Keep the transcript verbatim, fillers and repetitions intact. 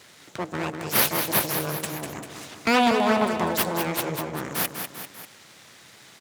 provide these services in Ontario. I am one of those leaders in the world.